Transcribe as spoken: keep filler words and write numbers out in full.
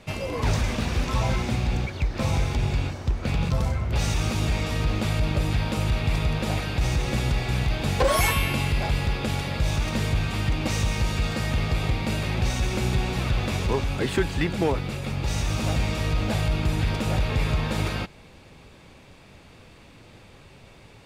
Oh, I should sleep more.